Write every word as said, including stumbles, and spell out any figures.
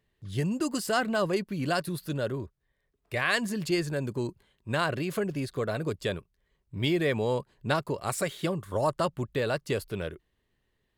ఎందుకు సార్ నా వైపు ఇలా చూస్తున్నారు? కాన్సిల్ చేసినందుకు నా రిఫండ్ తీసుకోడానికి వచ్చాను, మీరేమో నాకు అసహ్యం, రోత పుట్టేలా చేస్తున్నారు.